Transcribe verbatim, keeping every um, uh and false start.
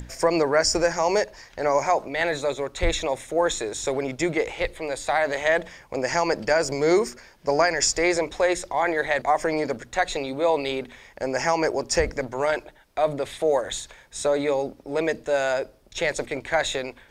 from the rest of the helmet, and it'll help manage those rotational forces. So when you do get hit from the side of the head, when the helmet does move, the liner stays in place on your head, offering you the protection you will need, and the helmet will take the brunt of the force. So you'll limit the chance of concussion